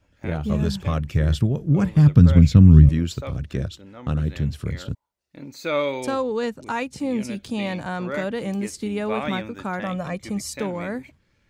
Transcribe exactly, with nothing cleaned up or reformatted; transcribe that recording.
yeah. of yeah. this podcast. What, what happens when someone reviews the podcast on iTunes, for instance? And so, so with, with iTunes, you can um, go to In the Studio with Michael Card on the iTunes Store.